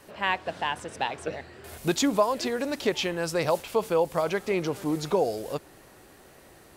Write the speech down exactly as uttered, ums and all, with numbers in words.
Pack the fastest bags here. The two volunteered in the kitchen as they helped fulfill Project Angel Food's goal of